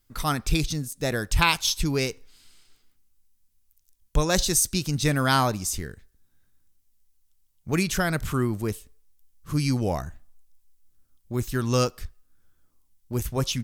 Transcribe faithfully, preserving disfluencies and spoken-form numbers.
connotations that are attached to it. But let's just speak in generalities here. What are you trying to prove with who you are? With your look? With what you